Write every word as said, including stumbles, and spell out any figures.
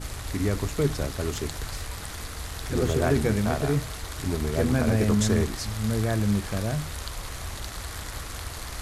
Κυριάκος Πέτσα, καλώς ήρθες. Καλώς ήρθατε Δημήτρη. Είναι μεγάλη χαρά και το ξέρεις. Μεγάλη μου χαρά.